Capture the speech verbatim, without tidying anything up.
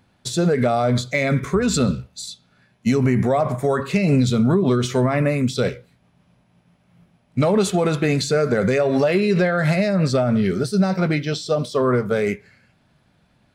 synagogues and prisons. You'll be brought before kings and rulers for my name's sake. Notice what is being said there. They'll lay their hands on you. This is not going to be just some sort of a